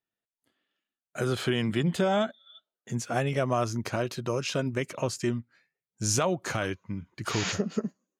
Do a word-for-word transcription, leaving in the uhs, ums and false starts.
Also für den Winter ins einigermaßen kalte Deutschland, weg aus dem saukalten Dakota.